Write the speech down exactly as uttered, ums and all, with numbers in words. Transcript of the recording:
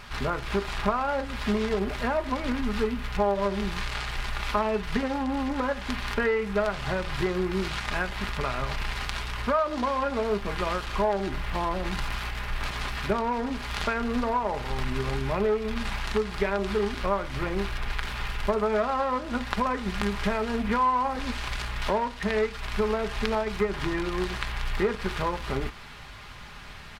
that surprised me in every form. I've been at the spade, I have been at the plow, from morning to dark on the farm. Don't spend all your money for gambling or drink, for there are the places you can enjoy. Oh, take the lesson I give you, it's a token